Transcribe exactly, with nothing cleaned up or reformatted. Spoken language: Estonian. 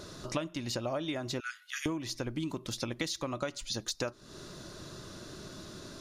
Atlantilisele alliansile ja jõulistele pingutustele keskkonna kaitsmiseks teat-